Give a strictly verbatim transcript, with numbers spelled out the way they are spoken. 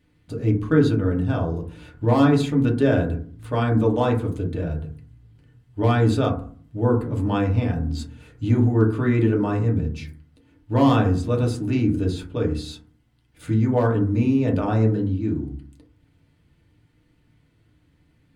a prisoner in hell. Rise from the dead, for I am the life of the dead. Rise up, work of my hands, you who were created in my image. Rise, let us leave this place, for you are in me and I am in you.